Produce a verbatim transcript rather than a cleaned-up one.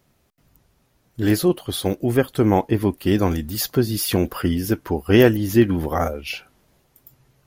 Les autres sont ouvertement évoqués dans les dispositions prises pour réaliser l'ouvrage.